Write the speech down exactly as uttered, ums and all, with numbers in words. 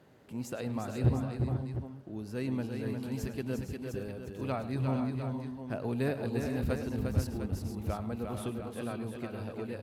كنيسة قايمة عليهم، وزي ما الكنيسة كده بتقول عليهم هؤلاء الذين فتنوا المسكونة، في أعمال الرسل بتقول عليهم كده هؤلاء